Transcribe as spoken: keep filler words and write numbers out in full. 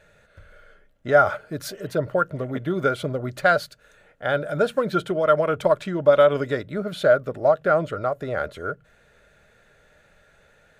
Yeah, it's it's important that we do this and that we test. And, and this brings us to what I want to talk to you about out of the gate. You have said that lockdowns are not the answer.